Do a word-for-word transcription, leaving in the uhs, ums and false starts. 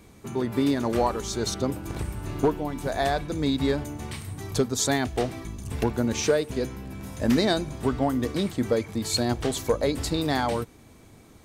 Be in a water system. We're going to add the media to the sample. We're going to shake it, and then we're going to incubate these samples for eighteen hours.